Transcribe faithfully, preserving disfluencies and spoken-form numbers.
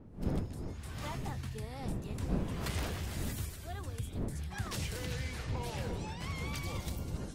That felt good, didn't it? What a waste of time.